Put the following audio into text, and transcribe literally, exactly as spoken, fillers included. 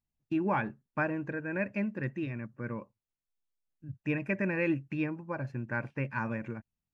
Igual, para entretener, entretiene, pero tienes que tener el tiempo para sentarte a verla.